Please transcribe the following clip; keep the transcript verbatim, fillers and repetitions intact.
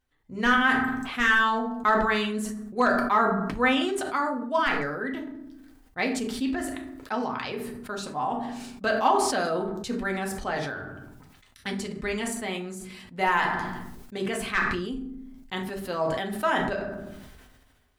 not how our brains work. Our brains are wired, right, to keep us alive, first of all, but also to bring us pleasure and to bring us things that make us happy and fulfilled and fun. But